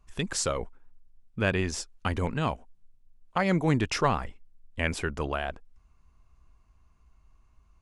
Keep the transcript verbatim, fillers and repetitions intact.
think so. That is, I don't know. I am going to try, answered the lad.